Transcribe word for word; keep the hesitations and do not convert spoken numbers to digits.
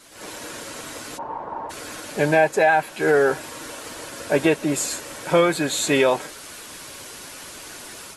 And that's after I get these hoses sealed.